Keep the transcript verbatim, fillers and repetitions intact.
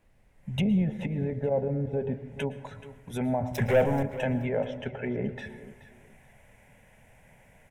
Do you see the garden that it took the master gardener ten years to create?